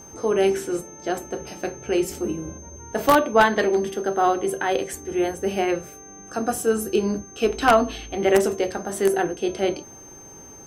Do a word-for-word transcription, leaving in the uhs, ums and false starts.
Codex is just the perfect place for you. The fourth one that I'm going to talk about is iExperience. They have campuses in Cape Town and the rest of their campuses are located